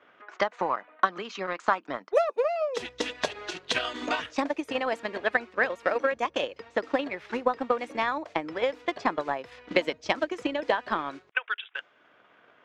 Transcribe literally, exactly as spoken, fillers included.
Step four. Unleash your excitement. Chumba Casino has been delivering thrills for over a decade. So claim your free welcome bonus now and live the Chumba life. Visit Chumba Casino dot com. No purchase necessary.